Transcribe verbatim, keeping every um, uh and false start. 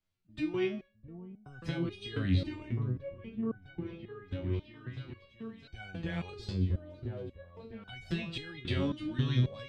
Doing? Is that what Jerry's doing? Is that what Jerry's doing? Jerry's down in Dallas. I think Jerry Jones really likes